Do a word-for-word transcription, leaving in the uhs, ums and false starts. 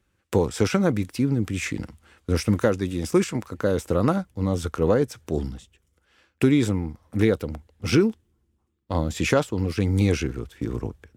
По совершенно объективным причинам. Потому что мы каждый день слышим, какая страна у нас закрывается полностью. Туризм летом жил, а сейчас он уже не живет в Европе.